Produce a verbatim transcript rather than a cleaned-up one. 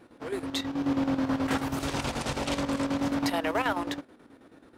route. Turn around